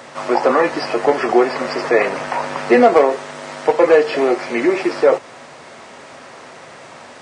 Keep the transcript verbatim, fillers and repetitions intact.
вы становитесь в таком же горестном состоянии. И наоборот, попадает человек смеющийся,